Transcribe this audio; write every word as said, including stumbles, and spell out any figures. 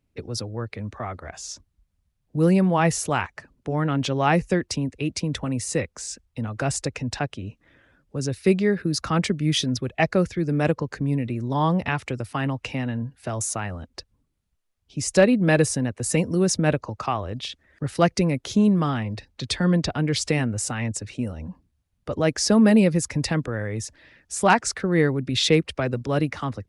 it was a work in progress. William Y. Slack, born on July thirteenth, eighteen twenty-six, in Augusta, Kentucky, was a figure whose contributions would echo through the medical community long after the final canon fell silent. He studied medicine at the Saint Louis Medical College, reflecting a keen mind determined to understand the science of healing. But like so many of his contemporaries, Slack's career would be shaped by the bloody conflict